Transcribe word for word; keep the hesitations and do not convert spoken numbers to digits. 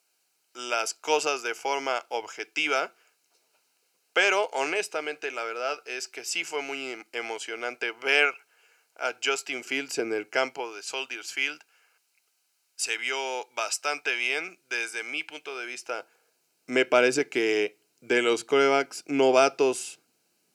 las cosas de forma objetiva, pero honestamente la verdad es que sí fue muy emocionante ver a Justin Fields en el campo de Soldiers Field. Se vio bastante bien. Desde mi punto de vista, me parece que de los quarterbacks novatos